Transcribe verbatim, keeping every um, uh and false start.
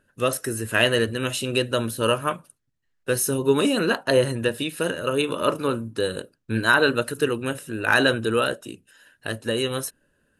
فاسكيز دفاعيا الاتنين وحشين جدا بصراحة. بس هجوميا لا، يعني ده في فرق رهيب. ارنولد من اعلى الباكات الهجومية في العالم دلوقتي. هتلاقيه مثلا